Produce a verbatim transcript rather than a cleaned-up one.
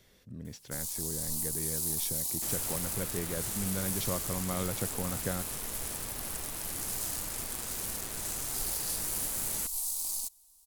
adminisztrációja, engedélyezése, kik csekkolnak le téged, minden egyes alkalommal lecsekkolnak át.